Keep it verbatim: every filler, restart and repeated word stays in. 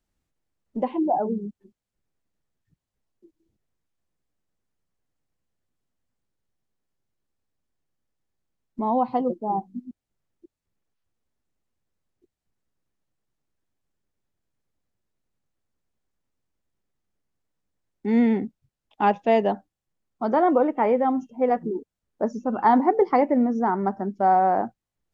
ده حلو قوي. ما هو حلو فعلا. امم عارفاه ده. هو ده انا بقولك عليه، ده مستحيل اكله. بس طب انا بحب الحاجات المزة عامة، ف